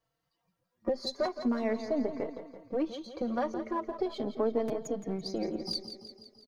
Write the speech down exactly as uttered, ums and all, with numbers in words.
The Stratemeyer Syndicate wished to lessen competition for the Nancy Drew series.